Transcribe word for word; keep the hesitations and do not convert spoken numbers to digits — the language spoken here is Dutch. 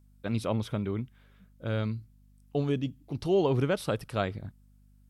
en iets anders gaan doen. Um, om weer die controle over de wedstrijd te krijgen.